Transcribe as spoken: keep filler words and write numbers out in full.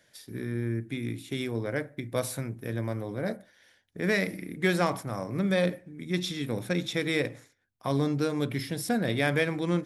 e, bir şeyi olarak, bir basın elemanı olarak e, ve gözaltına alındım ve geçici de olsa içeriye alındığımı düşünsene. Yani benim bunun